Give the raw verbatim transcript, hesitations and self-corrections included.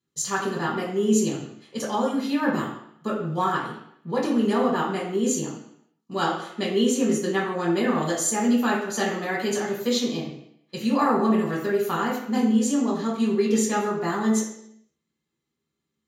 It's talking about magnesium. It's all you hear about. But why? What do we know about magnesium? Well, magnesium is the number one mineral that seventy-five percent of Americans are deficient in. If you are a woman over thirty-five, magnesium will help you rediscover balance